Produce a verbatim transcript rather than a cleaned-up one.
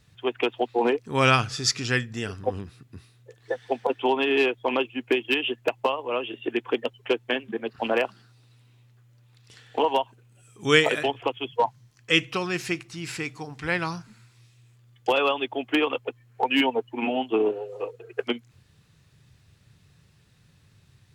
où est-ce qu'elles seront tournées. Voilà, c'est ce que j'allais te dire. Elles ne seront pas tournées sur le match du P S G, j'espère pas. Voilà, j'ai essayé de les prévenir toute la semaine, de les mettre en alerte. On va voir. Oui. La réponse sera ce soir. Et ton effectif est complet, là ? Ouais, ouais, on est complet, on n'a pas suspendu, on a tout le monde. Euh, même